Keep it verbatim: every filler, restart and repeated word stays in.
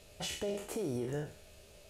perspektiv.